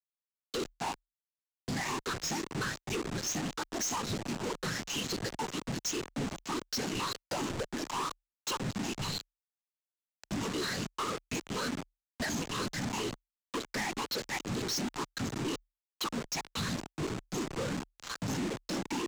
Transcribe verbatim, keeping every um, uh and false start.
tự tại, đã hấp dẫn mà tiểu được sản phẩm giáo dục của ta khi dịch covid mười chín phát triển mạnh trong đất nước trong ngày này. Một ngày ở Việt Nam đã một tháng tháng này, tất cả đã trở thành những sinh hoạt thường niên trong trạng thái tự vấn và nhận được thông tin